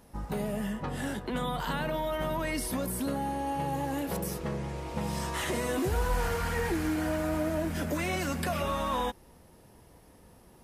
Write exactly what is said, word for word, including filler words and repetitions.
Yeah, no, I don't wanna waste what's left. And on and on we'll go.